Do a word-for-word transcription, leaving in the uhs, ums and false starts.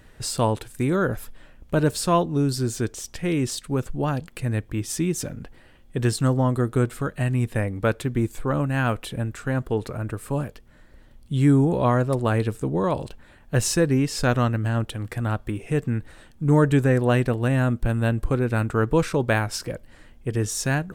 the salt of the earth. But if salt loses its taste, with what can it be seasoned? It is no longer good for anything but to be thrown out and trampled underfoot. You are the light of the world. A city set on a mountain cannot be hidden, nor do they light a lamp and then put it under a bushel basket. It is set